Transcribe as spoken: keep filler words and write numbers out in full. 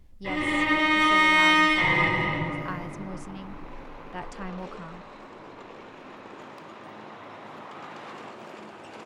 Yes, he said aloud, his eyes moistening. That time will come.